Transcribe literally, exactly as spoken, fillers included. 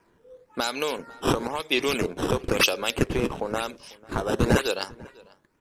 ممنون، شماها بیرونین دکتر شب، من که توی خونم خبری ندارم.